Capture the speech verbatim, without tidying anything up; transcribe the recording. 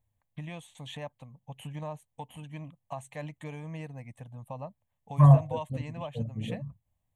biliyorsun şey yaptım. otuz gün as- otuz gün askerlik görevimi yerine getirdim falan. O yüzden Ha, bu hafta yeni başladım işe.